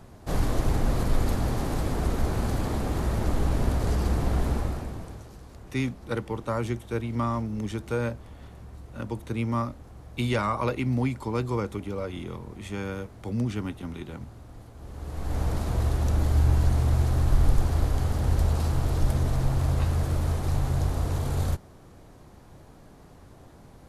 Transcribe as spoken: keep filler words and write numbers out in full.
Ty reportáže, kterýma můžete, nebo kterýma i já, ale i moji kolegové to dělají, jo, že pomůžeme těm lidem.